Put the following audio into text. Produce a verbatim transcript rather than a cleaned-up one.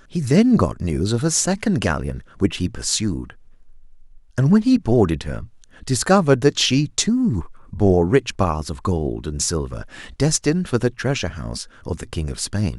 He then got news of a second galleon, which he pursued, and when he boarded her, discovered that she too bore rich bars of gold and silver, destined for the treasure house of the King of Spain.